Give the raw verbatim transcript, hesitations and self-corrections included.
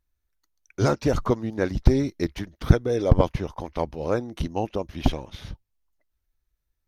L'intercommunalité est une très belle aventure contemporaine qui monte en puissance.